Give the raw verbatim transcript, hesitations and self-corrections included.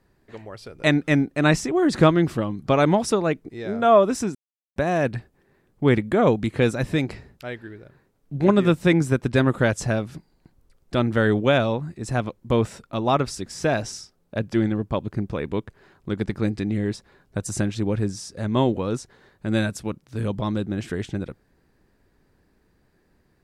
More said that. And, and, and I see where he's coming from, but I'm also like, yeah. no, this is a bad way to go, because I think... I agree with that. One of the things that the Democrats have done very well is have both a lot of success at doing the Republican playbook. Look at the Clinton years. That's essentially what his M O was. And then that's what the Obama administration ended up